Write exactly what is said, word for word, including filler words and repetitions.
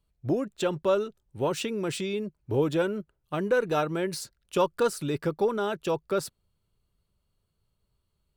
boot ચંપલ, washing machine, ભોજન, અંડરગારમેન્ટ્સ, ચોક્કસ લેખકોનાં ચોક્કસ